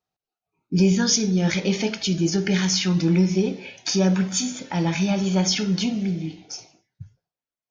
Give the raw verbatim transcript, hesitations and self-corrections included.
Les ingénieurs effectuent des opérations de levée qui aboutissent à la réalisation d'une minute.